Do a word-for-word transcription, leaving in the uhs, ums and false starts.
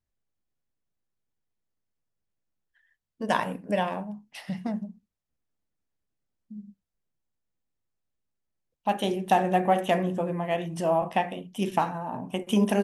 Dai, bravo. Fatti aiutare da qualche amico che magari gioca, che ti fa, che ti introduce